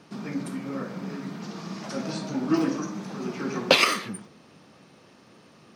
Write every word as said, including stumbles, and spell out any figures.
things that we do are, uh, this has been really fruitful for the church over